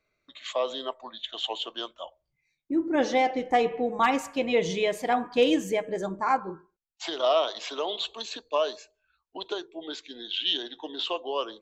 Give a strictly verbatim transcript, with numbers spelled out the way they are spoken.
do que fazem na política socioambiental. E o projeto Itaipu Mais que Energia será um case apresentado? Será, e será um dos principais. O Itaipu Mais que Energia, ele começou agora, em